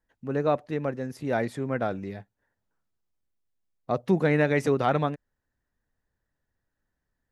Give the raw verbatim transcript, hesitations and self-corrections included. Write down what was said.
बोलेगा अब तो इमरजेंसी आईसीयू में डाल दिया है, और तू कहीं ना कहीं से उधार मांगे।